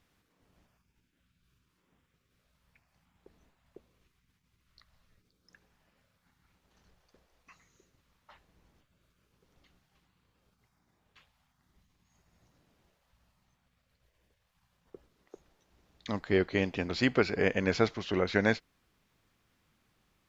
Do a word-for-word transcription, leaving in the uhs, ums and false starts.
Ok, ok, entiendo. Sí, pues eh, en esas postulaciones